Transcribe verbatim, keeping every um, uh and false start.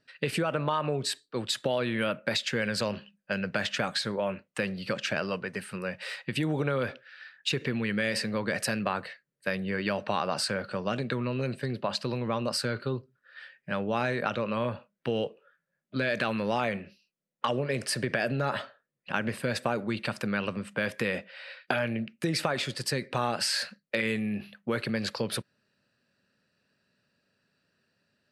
If you had a mum who would, would spoil you your best trainers on and the best tracksuit on, then you got to treat it a little bit differently. If you were going to chip in with your mates and go get a ten bag, then you're, you're part of that circle. I didn't do none of them things, but I still hung around that circle. You know, why? I don't know. But later down the line, I wanted to be better than that. I had my first fight week after my eleventh birthday. And these fights used to take part in working men's clubs.